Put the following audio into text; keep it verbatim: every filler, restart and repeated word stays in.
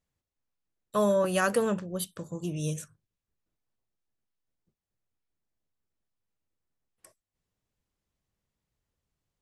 어, 야경을 보고 싶어, 거기 위에서.